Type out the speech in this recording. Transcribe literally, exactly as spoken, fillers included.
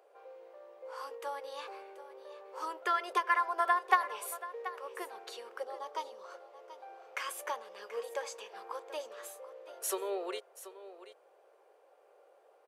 本当に本当に宝物だったんです。僕の記憶の中にもかすかな名残として残っています。その折その折